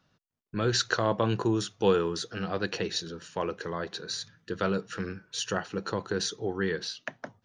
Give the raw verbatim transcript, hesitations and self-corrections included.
Most carbuncles, boils, and other cases of folliculitis develop from "Staphylococcus aureus".